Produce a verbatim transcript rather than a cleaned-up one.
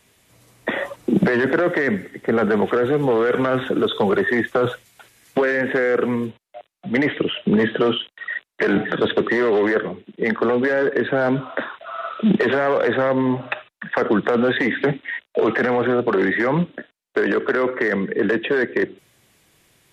Pero yo creo que, que en las democracias modernas los congresistas pueden ser ministros, ministros del respectivo gobierno. En Colombia esa, esa, esa facultad no existe, hoy tenemos esa prohibición, pero yo creo que el hecho de que